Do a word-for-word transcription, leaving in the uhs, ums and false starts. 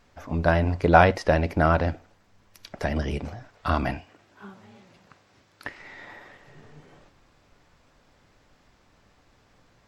um dein Geleit, deine Gnade, dein Reden. Amen. Amen.